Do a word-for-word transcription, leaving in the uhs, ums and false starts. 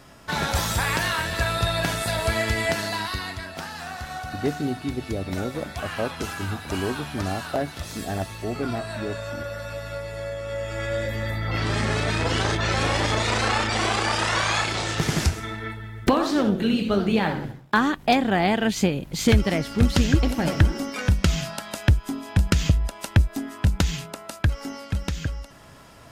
Die definitive Diagnose erfolgt durch den histologischen Nachweis in einer Probe nach Biopsie. Posa un clip al dial. A R R C cent tres punt cinc F M.